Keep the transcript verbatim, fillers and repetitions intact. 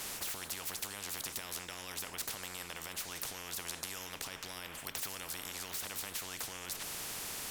for a deal for three hundred fifty thousand dollars that was coming in that eventually closed. There was a deal in the pipeline with the Philadelphia Eagles that eventually closed.